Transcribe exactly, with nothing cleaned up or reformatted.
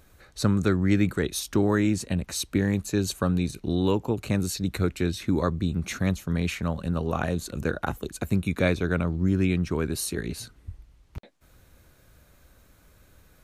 some of the really great stories and experiences from these local Kansas City coaches who are being transformational in the lives of their athletes. I think you guys are going to really enjoy this series.